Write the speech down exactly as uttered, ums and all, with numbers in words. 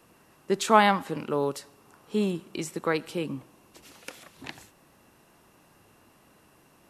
the triumphant Lord. He is the great King.